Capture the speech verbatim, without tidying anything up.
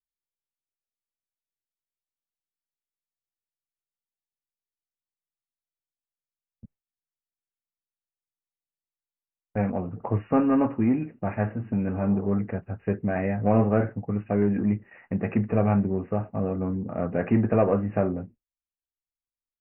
فاهم قصدك، خصوصا ان انا طويل، فحاسس ان الهاندبول كانت هتفت معايا وانا صغير. كان كل اصحابي يقولوا لي انت اكيد بتلعب هاندبول صح؟ اقول لهم آه، ده اكيد بتلعب، قصدي سله.